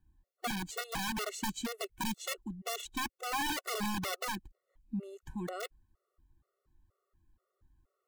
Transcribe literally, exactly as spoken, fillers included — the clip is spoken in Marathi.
तुमची या वर्षीची विक्रीची उद्दिष्टे पूर्ण करण्याबाबत मी थोडं